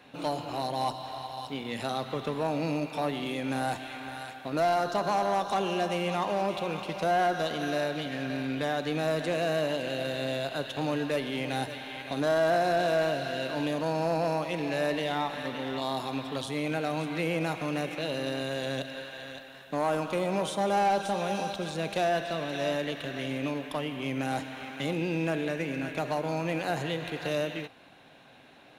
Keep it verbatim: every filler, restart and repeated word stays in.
مطهرة فيها كتب قيمة. وما تفرق الذين أوتوا الكتاب إلا من بعد ما جاءتهم البينة وما أمروا إلا ليعبدوا الله مخلصين له الدين حنفاء ويقيموا الصلاة ويؤتوا الزكاة وذلك دين القيمة. إن الذين كفروا من أهل الكتاب